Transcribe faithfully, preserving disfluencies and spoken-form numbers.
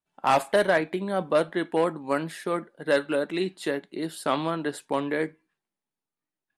After writing a bug report, one should regularly check if someone responded